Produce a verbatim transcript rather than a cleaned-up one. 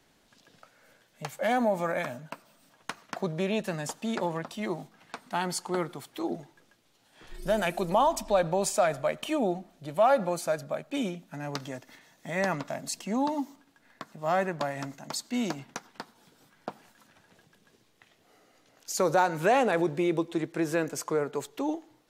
If m over n could be written as p over q times square root of two, then I could multiply both sides by q, divide both sides by p, and I would get m times q divided by m times p. So then, then I would be able to represent the square root of two